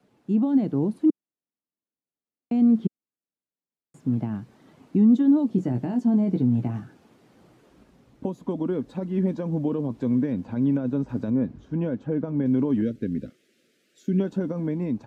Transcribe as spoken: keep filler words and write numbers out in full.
이번에도 순 기자입니다. 윤준호 기자가 전해드립니다. 포스코그룹 차기 회장 후보로 확정된 장인하전 사장은 순혈 철강맨으로 요약됩니다. 순혈 철강맨인